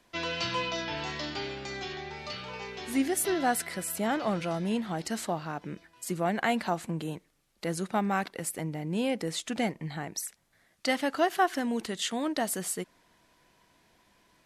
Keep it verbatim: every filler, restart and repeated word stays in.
Sie wissen, was Christian und Romin heute vorhaben. Sie wollen einkaufen gehen. Der Supermarkt ist in der Nähe des Studentenheims. Der Verkäufer vermutet schon, dass es sich